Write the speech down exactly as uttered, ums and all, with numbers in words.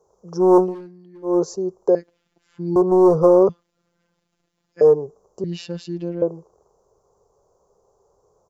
Julian Yeo See Teck, Xi Ni Er, and T Sasitharan.